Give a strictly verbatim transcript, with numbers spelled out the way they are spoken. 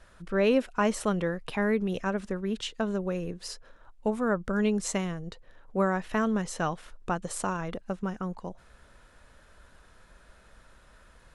Brave Icelander carried me out of the reach of the waves, over a burning sand, where I found myself by the side of my uncle.